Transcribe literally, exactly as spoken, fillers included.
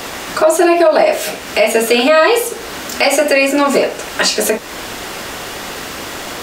Qual será que eu levo? Essa é cem reais, essa é três e noventa. Acho que essa